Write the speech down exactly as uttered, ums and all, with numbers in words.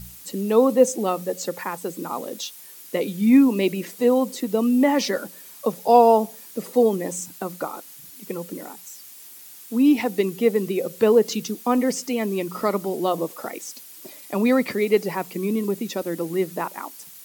to know this love that surpasses knowledge, that you may be filled to the measure of all the fullness of God. You can open your eyes. We have been given the ability to understand the incredible love of Christ, and we were created to have communion with each other to live that out.